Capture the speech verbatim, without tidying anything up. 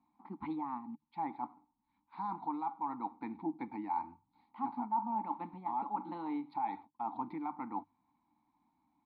คือพยานใช่ครับห้ามคนรับมรดกเป็นผู้เป็นพยานถ้าคนรับมรดกเป็นพยานก็อดเลยใช่คนที่รับมรดก